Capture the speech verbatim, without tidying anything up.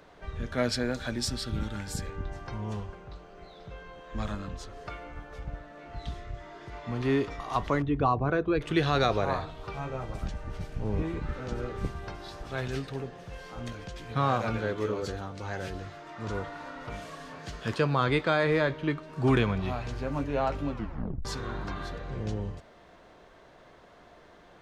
या काळसाच्या खालीच सगळं रहस्य आहे. हो महाराजांचं. म्हणजे आपण जे गाभारा आहे तो ऍक्च्युली हा गाभारा आहे. हा गाभारा आहे. राहिलेलं थोडं अंग आहे. हा अंग आहे बरोबर आहे. हा बाहेर राहिले बरोबर. ह्याच्या मागे काय हे ऍक्च्युली गूढ आहे. म्हणजे ह्याच्यामध्ये आतमध्ये सगळं.